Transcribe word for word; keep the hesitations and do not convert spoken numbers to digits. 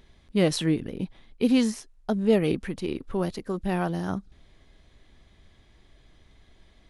Yes, really, it is a very pretty poetical parallel.